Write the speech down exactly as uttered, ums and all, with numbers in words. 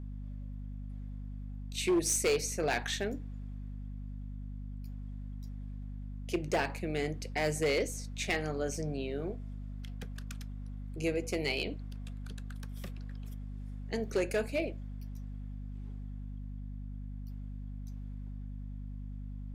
choose Save Selection, keep document as is, channel as a new, give it a name, and click OK.